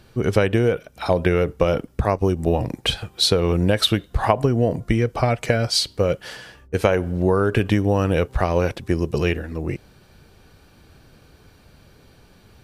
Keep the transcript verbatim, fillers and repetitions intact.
If I do it, I'll do it, but probably won't. So next week probably won't be a podcast, but if I were to do one, it'll probably have to be a little bit later in the week.